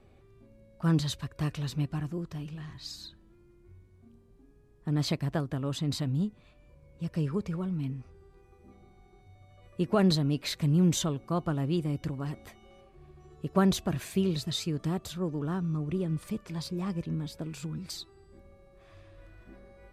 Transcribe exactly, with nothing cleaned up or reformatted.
Quants espectacles m'he perdut, Ailàs. Han aixecat el taló sense mi i ha caigut igualment. I quants amics que ni un sol cop a la vida he trobat. I quants perfils de ciutats rodolant m'haurien fet les llàgrimes dels ulls.